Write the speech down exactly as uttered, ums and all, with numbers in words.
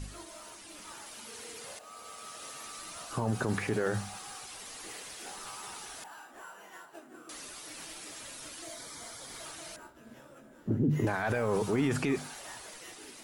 Home computer. Nada, uy, es que